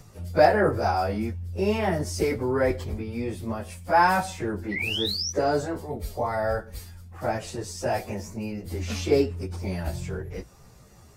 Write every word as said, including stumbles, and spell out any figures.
better value, and Sabre Red can be used much faster because it doesn't require precious seconds needed to shake the canister. It